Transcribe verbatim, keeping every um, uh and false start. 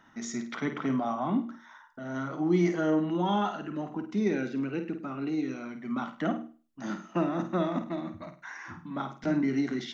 Et c'est très, très marrant. Euh, oui, euh, moi, de mon côté, euh, j'aimerais te parler euh, de Martin. Martin de Rire et